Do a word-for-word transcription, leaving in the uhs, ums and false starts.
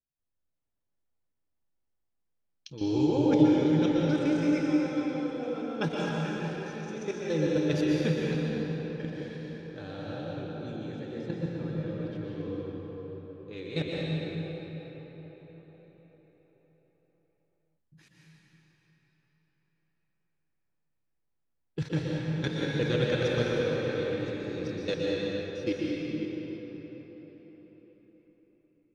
Uy, no, sí, sí, sí, sí, sí, sí, ese detalle. Ah, y esa esa nunca me la habían dicho, eh, bien, ¿eh? Es la única respuesta correcta que dijiste, sinceramente. Sí.